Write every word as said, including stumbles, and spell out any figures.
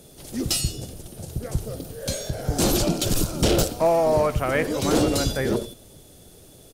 Oh, otra vez, comando noventa y dos.